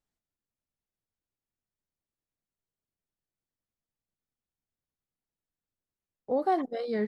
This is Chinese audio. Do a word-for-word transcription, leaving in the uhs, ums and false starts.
我感觉也